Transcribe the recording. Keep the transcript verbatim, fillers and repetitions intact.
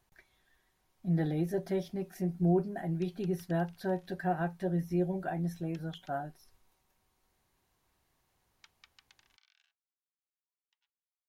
In der Lasertechnik sind Moden ein wichtiges Werkzeug zur Charakterisierung eines Laserstrahls.